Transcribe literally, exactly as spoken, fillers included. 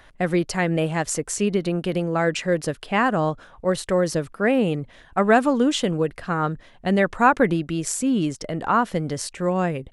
Every time they have succeeded in getting large herds of cattle or stores of grain, a revolution would come and their property be seized and often destroyed.